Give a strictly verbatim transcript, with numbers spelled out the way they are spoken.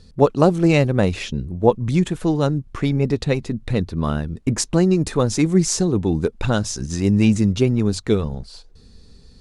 What lovely animation, what beautiful unpremeditated pantomime, explaining to us every syllable that passes in these ingenuous girls.